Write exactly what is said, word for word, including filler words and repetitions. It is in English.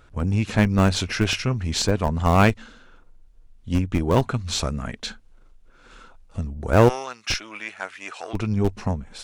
When he came nigh Sir Tristram, he said on high, Ye be welcome, Sir Knight, and well and truly have ye holden your promise.